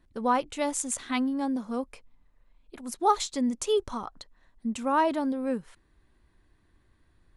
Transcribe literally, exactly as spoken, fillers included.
The white dress is hanging on the hook. It was washed in the teapot and dried on the roof.